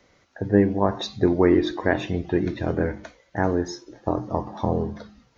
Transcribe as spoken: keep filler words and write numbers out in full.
As they watched the waves crashing into each other, Alice thought of home.